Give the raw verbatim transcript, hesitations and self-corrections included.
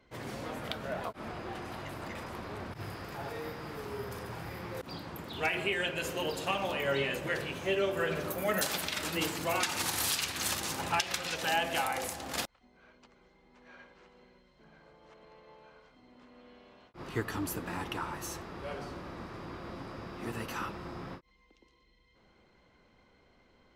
Right here in this little tunnel area is where he hid over in the corner in these rocks, hiding from the bad guys. Here comes the bad guys. Here they come.